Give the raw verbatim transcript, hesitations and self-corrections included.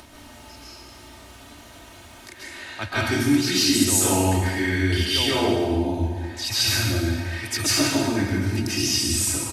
아, 그 눈빛이 있어. 그 귀여워. 진짜 참 보는 그 눈빛이 있어.